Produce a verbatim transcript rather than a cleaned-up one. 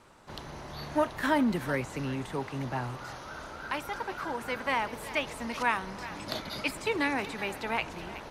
What kind of racing are you talking about? I set up a course over there with stakes in the ground. It's too narrow to race directly,